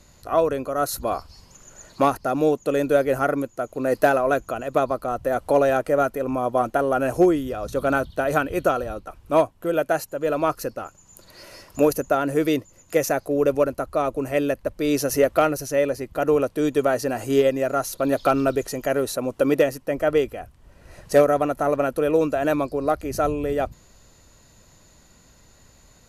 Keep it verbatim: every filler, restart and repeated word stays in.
Aurinko rasvaa. Mahtaa muuttolintujakin harmittaa, kun ei täällä olekaan epävakaata ja koleaa kevätilmaa, vaan tällainen huijaus, joka näyttää ihan Italialta. No, kyllä tästä vielä maksetaan. Muistetaan hyvin kesäkuuden vuoden takaa, kun hellettä piisasi ja kansa seilasi kaduilla tyytyväisenä hieniä, rasvan ja kannabiksen kärryssä, mutta miten sitten kävikään? Seuraavana talvena tuli lunta enemmän kuin laki sallii ja